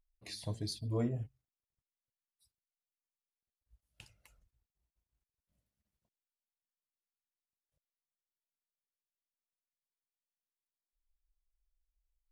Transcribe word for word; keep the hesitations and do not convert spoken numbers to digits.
qui se sont fait soudoyer.